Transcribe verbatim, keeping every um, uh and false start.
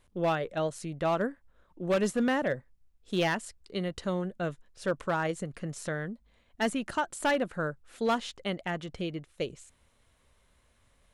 "Why, Elsie, daughter, what is the matter?" he asked in a tone of surprise and concern, as he caught sight of her flushed and agitated face.